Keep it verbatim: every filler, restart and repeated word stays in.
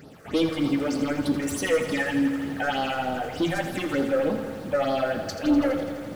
thinking he was going to be sick, and uh, he had fever though, but uh,